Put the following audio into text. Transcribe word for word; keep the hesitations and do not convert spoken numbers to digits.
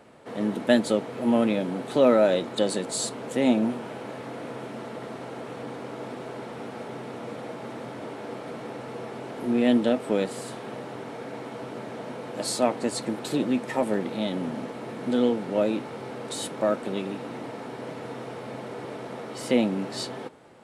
and the benzyl ammonium chloride does its thing. We end up with a sock that's completely covered in little white sparkly things.